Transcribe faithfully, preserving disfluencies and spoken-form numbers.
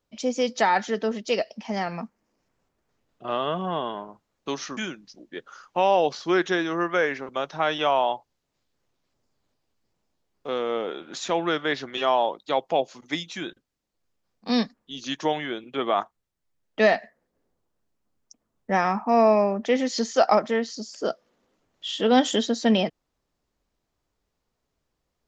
这些杂志都是这个，你看见了吗？啊，都是运主编哦，所以这就是为什么他要呃，肖瑞为什么要要报复微俊嗯，以及庄云，对吧？对。然后这是十四哦，这是十四，十跟十四是连。